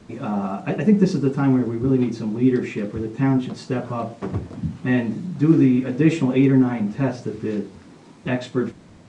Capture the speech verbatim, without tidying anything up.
Uh, I, I think this is the time where we really need some leadership, where the town should step up and do the additional eight or nine tests that the expert